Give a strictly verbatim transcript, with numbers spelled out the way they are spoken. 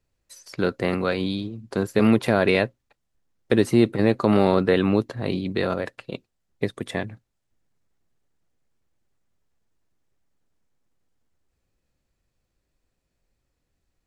Lo tengo ahí, entonces hay mucha variedad, pero sí depende como del mood, ahí veo a ver qué escuchar.